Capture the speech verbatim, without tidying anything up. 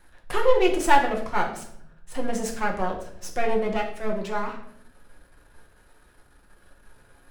"Come and meet the seven of clubs," said Missus Carbolt, spreading the deck for the draw.